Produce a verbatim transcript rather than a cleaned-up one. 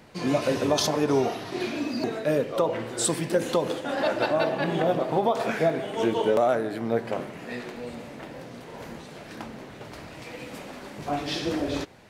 La, la chambre de haut. Eh, top. Sofitel, top. هو بقى يعني. هاي جبنا كان.